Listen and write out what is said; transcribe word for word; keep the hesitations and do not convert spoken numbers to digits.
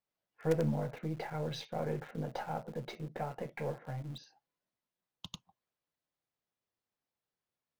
Furthermore, three towers sprouted from the top of the two Gothic door frames.